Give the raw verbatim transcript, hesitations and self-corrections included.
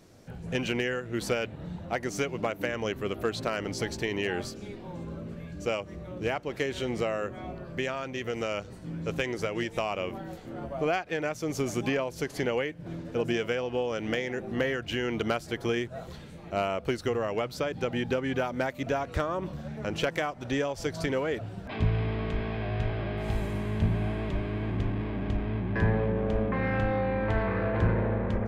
engineer who said, I can sit with my family for the first time in sixteen years. So the applications are beyond even the, the things that we thought of. So that, in essence, is the D L sixteen oh eight. It'll be available in May or, May or June domestically. Uh, please go to our website, w w w dot mackie dot com, and check out the D L sixteen oh eight.